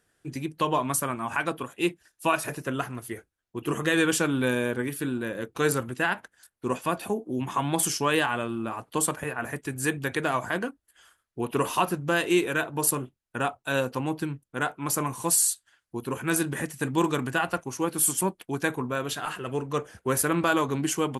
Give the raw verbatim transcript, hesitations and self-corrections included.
تجيب طبق مثلا او حاجه، تروح ايه فاقس حته اللحمه فيها، وتروح جايب يا باشا الرغيف ال- الكايزر بتاعك، تروح فاتحه ومحمصه شويه على ال- على الطاسه، بحيث على حته زبده كده او حاجه، وتروح حاطط بقى ايه رق بصل، رق آه طماطم، رق مثلا خس، وتروح نازل بحته البرجر بتاعتك وشويه الصوصات، وتاكل بقى يا باشا احلى برجر. ويا سلام بقى لو جنبيه شويه